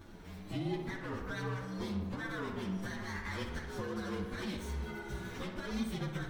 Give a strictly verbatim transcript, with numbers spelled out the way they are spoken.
Y tanto buscamos en cuadro de ventaja a esta zona del país. El país y nuestras